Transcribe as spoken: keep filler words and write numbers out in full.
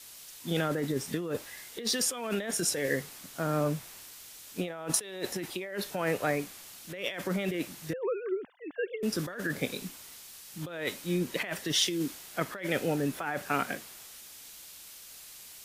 you know, they just do it. It's just so unnecessary. Um, you know, to, to Kiara's point, like, they apprehended Dylan to Burger King, but you have to shoot a pregnant woman five times.